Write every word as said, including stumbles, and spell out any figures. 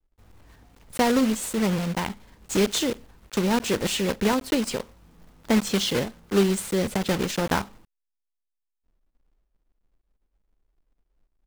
在路易斯的年代，节制主要指的是不要醉酒，但其实路易斯在这里说道，